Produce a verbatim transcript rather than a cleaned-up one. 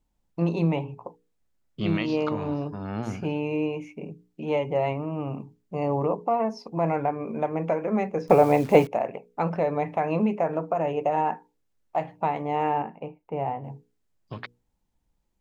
y México. Y Y México. en, Mm. sí, sí, y allá en, en Europa, es- bueno, lam- lamentablemente solamente a Italia, aunque me están invitando para ir a, a España este año. Ok.